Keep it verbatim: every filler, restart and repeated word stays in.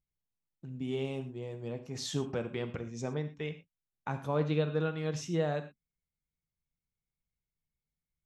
Bien, bien, mira que súper bien. Precisamente acabo de llegar de la universidad.